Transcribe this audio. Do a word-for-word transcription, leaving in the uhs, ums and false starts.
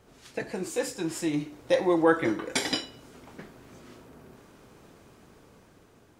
the consistency that we're working with.